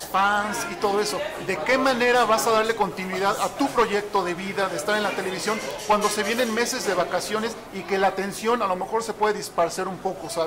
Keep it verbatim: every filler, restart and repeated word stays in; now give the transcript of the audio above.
fans y todo eso, ¿de qué manera vas a darle continuidad a tu proyecto de vida, de estar en la televisión, cuando se vienen meses de vacaciones y que la atención a lo mejor se puede dispersar un poco, ¿sabes?